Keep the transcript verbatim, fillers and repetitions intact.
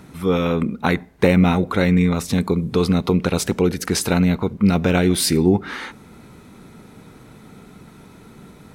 v, aj téma Ukrajiny vlastne ako dosť na tom teraz tie politické strany ako naberajú silu.